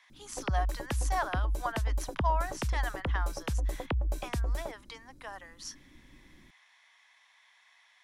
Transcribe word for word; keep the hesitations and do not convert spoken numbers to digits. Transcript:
He slept in the cellar of one of its poorest tenement houses and lived in the gutters.